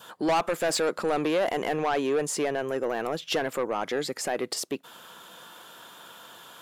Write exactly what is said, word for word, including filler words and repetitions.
Law professor at Columbia and N Y U and C N N legal analyst Jennifer Rogers, excited to speak.